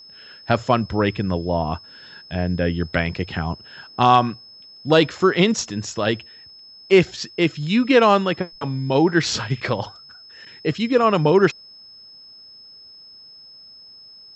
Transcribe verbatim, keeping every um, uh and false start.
have fun breaking the law and uh, your bank account. Um, like for instance, like if if you get on like a, a motorcycle, if you get on a motorcycle